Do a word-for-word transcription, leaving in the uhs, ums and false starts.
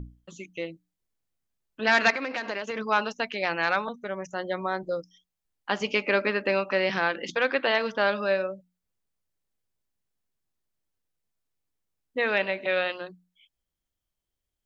Así que la verdad que me encantaría seguir jugando hasta que ganáramos, pero me están llamando. Así que creo que te tengo que dejar. Espero que te haya gustado el juego. Qué bueno, qué bueno.